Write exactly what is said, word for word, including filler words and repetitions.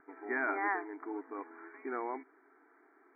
Yeah, yeah, everything been cool. So, you know, I'm